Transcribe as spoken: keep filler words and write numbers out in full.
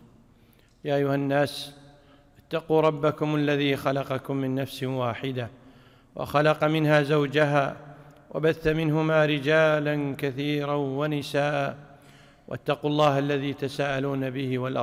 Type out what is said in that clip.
يا أيها الناس اتقوا ربكم الذي خلقكم من نفس واحدة وخلق منها زوجها وبث منهما رجالا كثيرا ونساء واتقوا الله الذي تساءلون به والأرحام